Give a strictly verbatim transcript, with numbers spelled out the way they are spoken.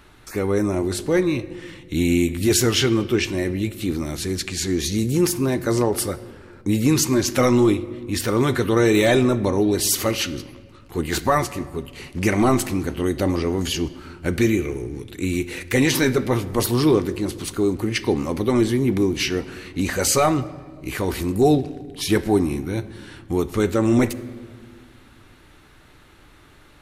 Война в Испании, и где совершенно точно и объективно Советский Союз единственный оказался единственной страной, и страной, которая реально боролась с фашизмом. Хоть испанским, хоть германским, который там уже вовсю оперировал. Вот. И, конечно, это послужило таким спусковым крючком. Но потом, извини, был еще и Хасан, и Халхингол с Японией, да? Вот, поэтому мотив